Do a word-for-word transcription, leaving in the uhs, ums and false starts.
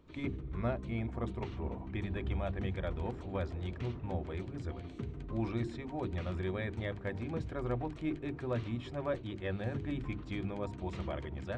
на инфраструктуру. Перед акиматами городов возникнут новые вызовы. Уже сегодня назревает необходимость разработки экологичного и энергоэффективного способа организации